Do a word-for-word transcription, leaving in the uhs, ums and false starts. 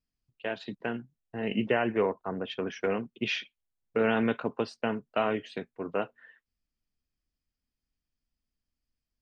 Gerçekten e, ideal bir ortamda çalışıyorum. İş öğrenme kapasitem daha yüksek burada.